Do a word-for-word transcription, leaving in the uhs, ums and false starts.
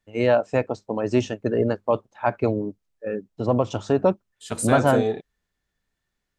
هي فيها كاستمايزيشن كده، انك تقعد تتحكم وتظبط شخصيتك. شخصيات مثلا. زي